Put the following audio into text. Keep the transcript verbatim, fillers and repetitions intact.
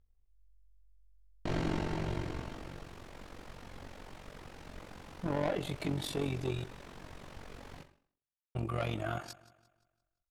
Alright, as you can see, the grey now